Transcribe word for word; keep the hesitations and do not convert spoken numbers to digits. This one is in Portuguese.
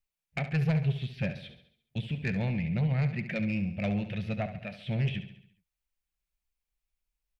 Apesar do sucesso, o Super-Homem não abre caminho para outras adaptações de